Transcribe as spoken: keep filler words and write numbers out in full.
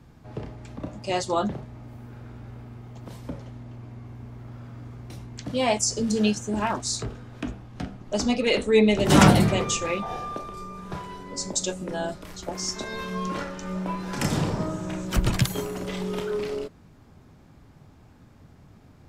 Okay, there's one. Yeah, it's underneath the house. Let's make a bit of room in our inventory. Put some stuff in the chest.